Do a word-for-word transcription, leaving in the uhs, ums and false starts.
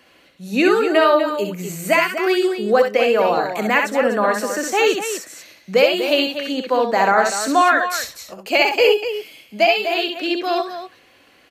You know exactly what they are, and that's what a narcissist hates. They hate people that are smart, okay? They hate people